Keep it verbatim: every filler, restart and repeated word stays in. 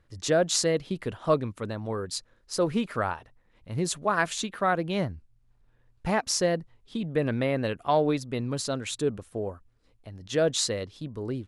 The judge said he could hug him for them words, so he cried, and his wife, she cried again. Pap said he'd been a man that had always been misunderstood before, and the judge said he believed